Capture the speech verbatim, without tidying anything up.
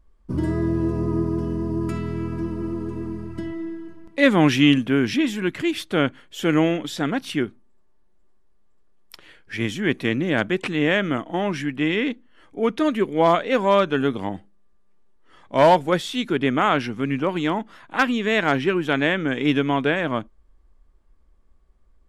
Évangile de Jésus le Christ selon saint Matthieu. Jésus était né à Bethléem en Judée au temps du roi Hérode le Grand. Or voici que des mages venus d'Orient arrivèrent à Jérusalem et demandèrent